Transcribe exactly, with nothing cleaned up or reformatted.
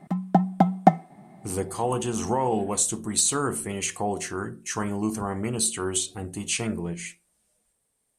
The college's role was to preserve Finnish culture, train Lutheran ministers, and teach English.